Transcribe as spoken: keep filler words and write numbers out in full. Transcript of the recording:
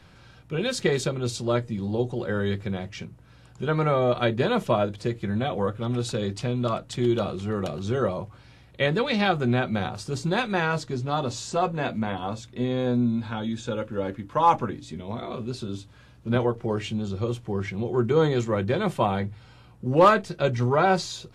But in this case, I'm going to select the local area connection. Then I'm going to identify the particular network, and I'm going to say ten dot two dot zero dot zero. And then we have the net mask. This net mask is not a subnet mask in how you set up your I P properties. You know, oh, this is the network portion, is the host portion. What we're doing is we're identifying what address